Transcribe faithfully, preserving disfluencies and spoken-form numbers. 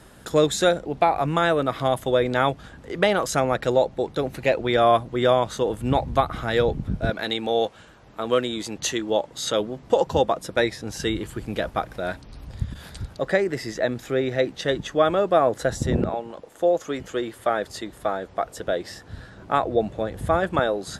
closer. We're about a mile and a half away now. It may not sound like a lot, but don't forget we are we are sort of not that high up um, anymore, and we're only using two watts, so we'll put a call back to base and see if we can get back there. Okay, this is M three H H Y Mobile testing on four three three five two five back to base at one point five miles.